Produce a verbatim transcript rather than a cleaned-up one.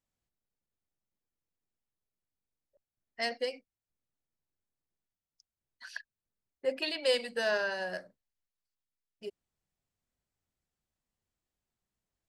É, tem, tem aquele meme da.